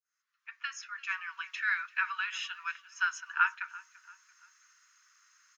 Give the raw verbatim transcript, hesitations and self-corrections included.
If this were generally true, evolution would possess an active